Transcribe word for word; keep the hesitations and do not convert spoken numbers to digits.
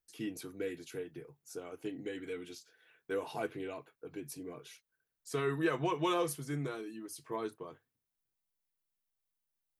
keen to have made a trade deal. So I think maybe they were just they were hyping it up a bit too much. So yeah, what what else was in there that you were surprised by?